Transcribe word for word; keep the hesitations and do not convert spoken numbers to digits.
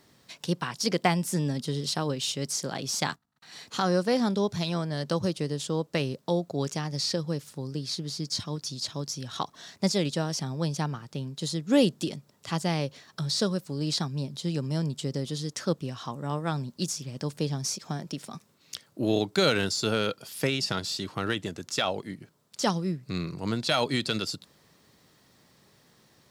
可以把这个单字呢就是稍微学起来一下。好，有非常多朋友呢都会觉得说北欧国家的社会福利是不是超级超级好，那这里就要想问一下马丁，就是瑞典它在、呃、社会福利上面就是有没有你觉得就是特别好，然后让你一直以来都非常喜欢的地方？我个人是非常喜欢瑞典的教育。教育，嗯，我们教育真的是